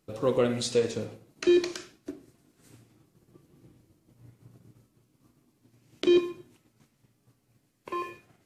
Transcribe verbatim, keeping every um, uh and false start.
programming data.